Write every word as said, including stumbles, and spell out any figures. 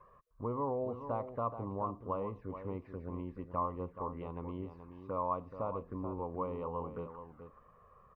We were all stacked up in one place, which makes us an easy target for the enemies, so I decided to move away a little bit.